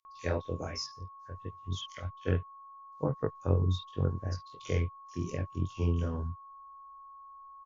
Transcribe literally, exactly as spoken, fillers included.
jail devices have been constructed or proposed to investigate the epigenome.